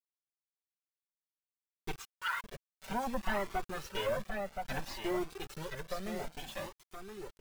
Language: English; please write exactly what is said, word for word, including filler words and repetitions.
It's through the Earth's atmosphere and obscured its familiar features.